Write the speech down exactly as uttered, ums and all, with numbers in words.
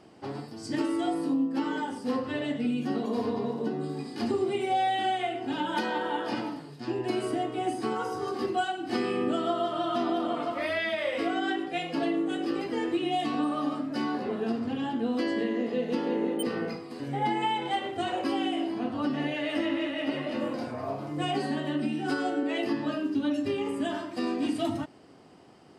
Si sos un caso perdido, tu vieja dice que sos un bandido. ¿Por qué? Porque cuentan que te vieron la otra noche en el parque japonés. Esa la milonga en cuanto empieza y sos